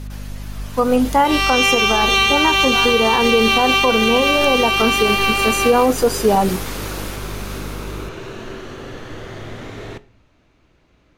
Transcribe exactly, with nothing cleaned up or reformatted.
Fomentar y conservar una cultura ambiental por medio de la concientización social.